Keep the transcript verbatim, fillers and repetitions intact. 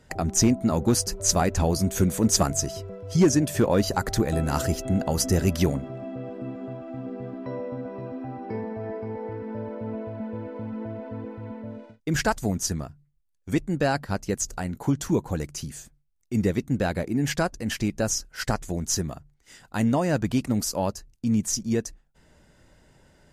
am zehnten August zweitausendfünfundzwanzig. Hier sind für euch aktuelle Nachrichten aus der Region. Im Stadtwohnzimmer. Wittenberg hat jetzt ein Kulturkollektiv. In der Wittenberger Innenstadt entsteht das Stadtwohnzimmer. Ein neuer Begegnungsort, initiiert